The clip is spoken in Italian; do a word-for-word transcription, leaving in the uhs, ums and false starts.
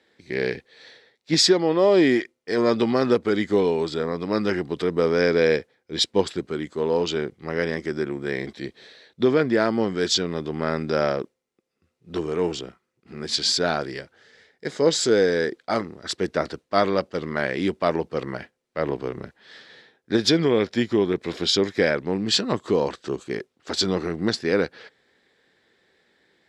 Che, chi siamo noi è una domanda pericolosa, è una domanda che potrebbe avere risposte pericolose, magari anche deludenti. Dove andiamo invece è una domanda doverosa, necessaria. E forse, ah, aspettate, parla per me, io parlo per me, parlo per me. Leggendo l'articolo del professor Kermel mi sono accorto che, facendo il mestiere,